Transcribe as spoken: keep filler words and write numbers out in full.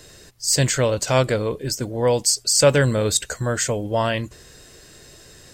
Central Otago is the world's southernmost commercial wine.